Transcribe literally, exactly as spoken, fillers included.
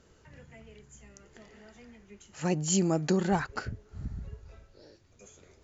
вадима дурак